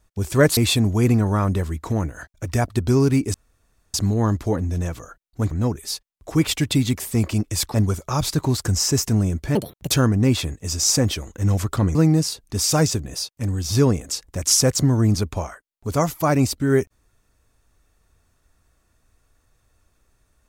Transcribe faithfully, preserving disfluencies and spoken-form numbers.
With threats waiting around every corner, adaptability is more important than ever. When notice, quick strategic thinking is, and with obstacles consistently impending, determination is essential in overcoming. Willingness, decisiveness, and resilience that sets Marines apart. With our fighting spirit,